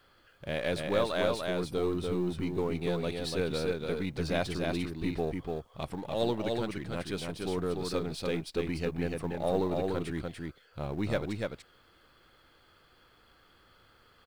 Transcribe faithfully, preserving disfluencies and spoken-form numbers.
As well as, well as for those who will be going in, like you said, uh, there'll be disaster relief people, people uh, from all over the country, not just from Florida or the southern states. They'll be heading in from all over the country. Uh, we have we have a